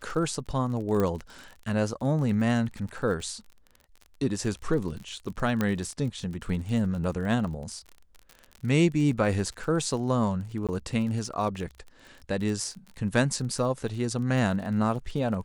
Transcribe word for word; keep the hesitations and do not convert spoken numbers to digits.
curse upon the world, and as only man can curse, it is his privilege, the primary distinction between him and other animals. Maybe by his curse alone he will attain his object, that is, convince himself that he is a man and not a piano